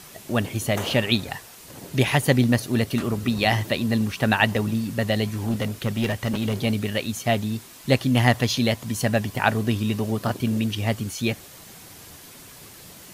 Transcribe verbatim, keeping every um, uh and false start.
وانحسار الشرعية. بحسب المسؤولة الأوروبية فإن المجتمع الدولي بذل جهودا كبيرة إلى جانب الرئيس هادي، لكنها فشلت بسبب تعرضه لضغوطات من جهات سياسية